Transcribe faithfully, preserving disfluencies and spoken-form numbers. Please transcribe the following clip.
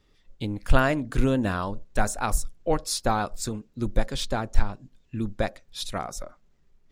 in Klein-Grünau, das als Ortsteil zum Lübecker Stadtteil Lübeckstraße.